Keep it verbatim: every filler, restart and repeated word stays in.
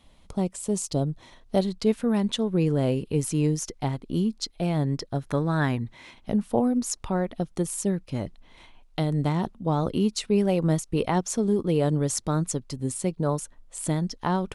complex system that a differential relay is used at each end of the line and forms part of the circuit, and that while each relay must be absolutely unresponsive to the signals sent out